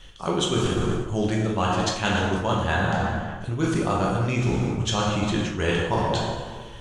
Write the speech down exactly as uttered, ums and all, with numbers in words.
I was with him, holding the lighted candle with one hand, and with the other a needle which I heated red hot.